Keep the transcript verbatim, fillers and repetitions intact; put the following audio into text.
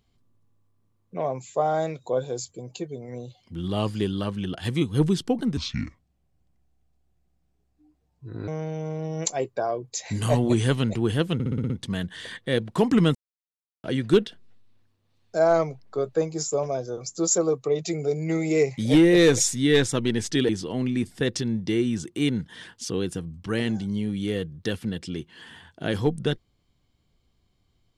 No, I'm fine. God has been keeping me. Lovely, lovely. Have you have we spoken this year? Mm, I doubt. No, we haven't. We haven't, man. Uh, compliments. Are you good? Um, good. Thank you so much. I'm still celebrating the new year. yes, yes. I mean, it still is only thirteen days in, so it's a brand new year, definitely. I hope that